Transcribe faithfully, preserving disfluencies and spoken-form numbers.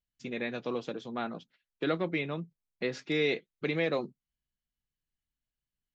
inherente a todos los seres humanos. Yo lo que opino es que, primero,